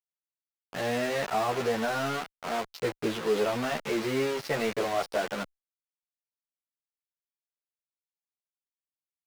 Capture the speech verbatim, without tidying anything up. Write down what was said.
आप देना आपसे कुछ पूछ रहा हूँ मैं, इजी से नहीं करूँगा स्टार्ट में।